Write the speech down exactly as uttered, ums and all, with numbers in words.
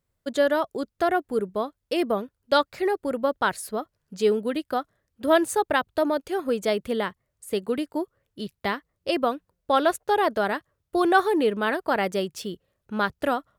ବୁରୁଜର ଉତ୍ତର-ପୂର୍ବ ଏବଂ ଦକ୍ଷିଣ-ପୂର୍ବ ପାର୍ଶ୍ୱ, ଯେଉଁଗୁଡ଼ିକ ଧ୍ୱଂସପ୍ରାପ୍ତ ମଧ୍ୟ ହୋଇଯାଇଥିଲା, ସେଗୁଡ଼ିକୁ ଇଟା ଏବଂ ପଲସ୍ତରା ଦ୍ୱାରା ପୁନଃନିର୍ମାଣ କରାଯାଇଛି, ମାତ୍ର